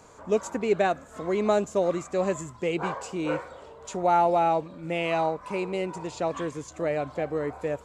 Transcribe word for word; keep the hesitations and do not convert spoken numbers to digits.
Looks to be about three months old. He still has his baby teeth. Chihuahua male, came into the shelter as a stray on February fifth.